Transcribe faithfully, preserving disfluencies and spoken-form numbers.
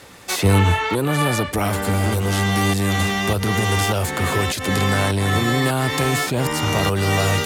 Фин, мне нужна заправка, мне нужен бензин. Подруга мерзавка, хочет адреналин. У меня тает сердце, пароль лайк.